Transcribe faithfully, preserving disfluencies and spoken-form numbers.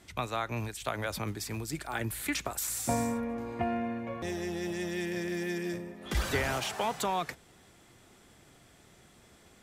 Ich würde mal sagen, jetzt steigen wir erstmal ein bisschen Musik ein. Viel Spaß! Der Sporttalk